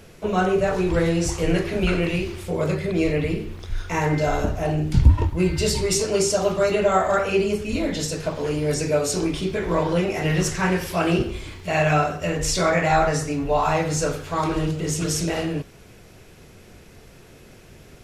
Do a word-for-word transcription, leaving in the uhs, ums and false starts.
Money that we raise in the community for the community, and uh, and we just recently celebrated our, our eightieth year just a couple of years ago, so we keep it rolling. And it is kind of funny that, uh, that it started out as the wives of prominent businessmen